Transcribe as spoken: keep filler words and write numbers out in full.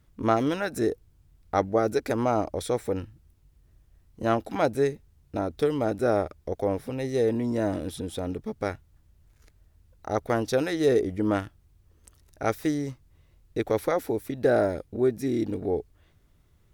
Maame no dze aboadze kɛma ɔsɔfo no. Nyankomadze na tormadze a ɔkɔmfo no yɛe no nyaa nsunsuando papa. Akwankyerɛ no yɛɛ edwuma. Afei, ekuafo afa ofida a wodzii no wɔ